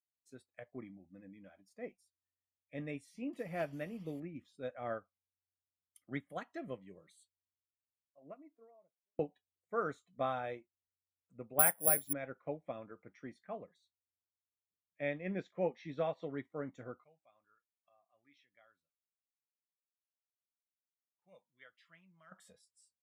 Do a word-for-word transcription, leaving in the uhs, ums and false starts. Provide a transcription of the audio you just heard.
equity movement in the United States. And they seem to have many beliefs that are reflective of yours. Let me throw out a quote first by the Black Lives Matter co-founder, Patrisse Cullors. And in this quote, she's also referring to her co-founder, uh, Alicia Garza. Quote, "We are trained Marxists.